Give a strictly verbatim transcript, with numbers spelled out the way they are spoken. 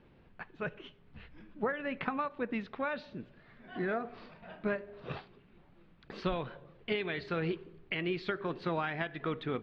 I was like, where do they come up with these questions? You know? But, so, anyway, so he, and he circled, so I had to go to a